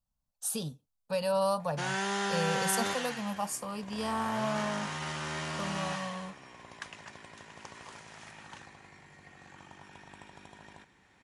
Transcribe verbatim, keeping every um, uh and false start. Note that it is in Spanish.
Sí, pero bueno, eh, eso fue lo que me pasó hoy día, como